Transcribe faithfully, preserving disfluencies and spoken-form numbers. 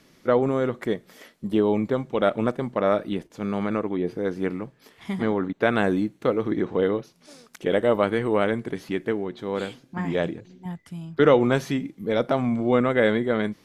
era uno de los que llevó un tempora- una temporada, y esto no me enorgullece decirlo, me volví tan adicto a los videojuegos que era capaz de jugar entre siete u ocho horas diarias. Imagínate. Pero aún así era tan bueno académicamente